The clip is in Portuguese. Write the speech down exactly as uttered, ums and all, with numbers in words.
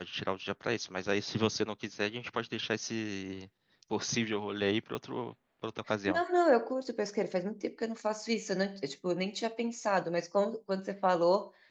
pode tirar o dia pra isso. Mas aí, se você não quiser, a gente pode deixar esse possível rolê aí pra, outro, pra outra ocasião. Não, não, eu curto pesqueira. Faz muito tempo que eu não faço isso. Eu, não, eu, tipo, nem tinha pensado, mas quando, quando você falou,